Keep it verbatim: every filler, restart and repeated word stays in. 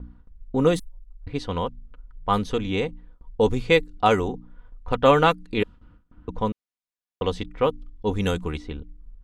ঊনৈছশ আশী চনত পাঞ্চোলীয়ে অভিষেক আৰু খতৰনাক ইৰাদা দুখন চলচ্চিত্ৰত অভিনয় কৰিছিল।